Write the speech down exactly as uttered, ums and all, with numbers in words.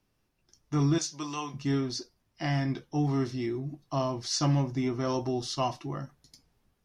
The list below gives and overview of some of the available software.